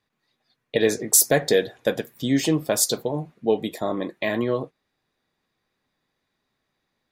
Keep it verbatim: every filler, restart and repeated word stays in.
It is expected that the Fusion Festival will become an annual